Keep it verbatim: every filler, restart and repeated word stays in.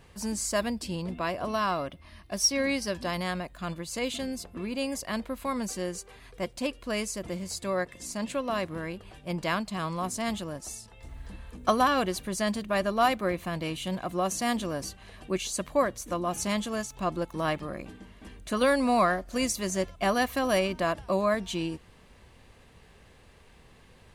two thousand seventeen by Aloud, a series of dynamic conversations, readings, and performances that take place at the historic Central Library in downtown Los Angeles. Aloud is presented by the Library Foundation of Los Angeles, which supports the Los Angeles Public Library. To learn more, please visit L F L A dot org.